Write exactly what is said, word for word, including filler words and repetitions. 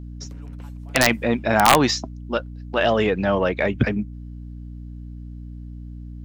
and I and I always let let Elliot know, like I I'm